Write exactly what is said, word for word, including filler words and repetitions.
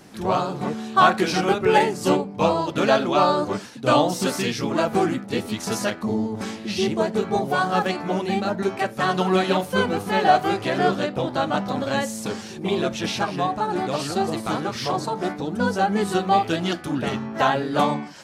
Ah, que je me plaise au bord de la Loire, dans ce séjour la volupté fixe sa cour. J'y bois de bon vin avec mon aimable catin, dont l'œil en feu me fait l'aveu qu'elle répond à ma tendresse. Mille objets charmants par leurs danses et par leurs chants semblent pour nos amusements tenir tous les talents.